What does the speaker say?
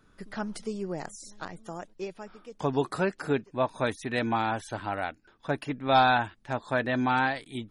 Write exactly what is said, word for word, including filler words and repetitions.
could come to the ยู เอส I thought if I could get ข้อยบ่เคยคิดว่าข้อยสิได้มาสหรัฐข้อยคิดว่าถ้าข้อยได้มาอี